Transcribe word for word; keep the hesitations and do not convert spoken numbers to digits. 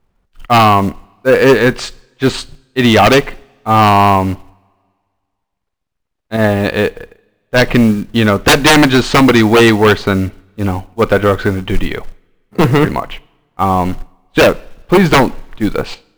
Um, it, it's just idiotic. Um, and it, that can, you know, that damages somebody way worse than, you know, what that drug's going to do to you, mm-hmm. pretty much. Um, so, yeah, please don't do this.